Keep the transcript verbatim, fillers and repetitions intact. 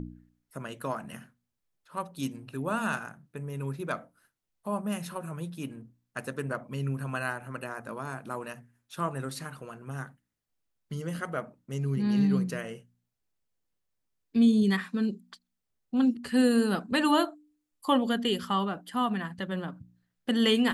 สมัยก่อนเนี่ยชอบกินหรือว่าเป็นเมนูที่แบบพ่อแม่ชอบทำให้กินอาจจะเป็นแบบเมนูธรรมดาธรรมดาแต่ว่าเราเนี่ยชอบในรสชาติของมันมากมีไหมครับแบบเมนูออืย่างนี้ในดวงใจมมีนะมันมันคือแบบไม่รู้ว่าคนปกติเขาแบบชอบไหมนะแต่เป็นแบบเป็นเล้งอ่ะ